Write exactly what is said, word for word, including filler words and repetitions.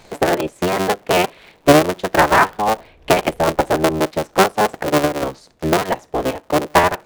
estaba diciendo que tenía mucho trabajo, que estaban pasando muchas cosas, algunos no las podía contar,